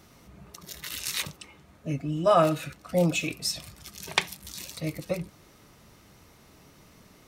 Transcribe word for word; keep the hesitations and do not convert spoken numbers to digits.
They love cream cheese. Take a big